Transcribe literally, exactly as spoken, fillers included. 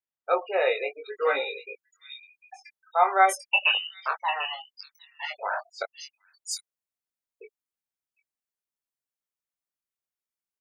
Okay, thank you for joining me. Comrade. So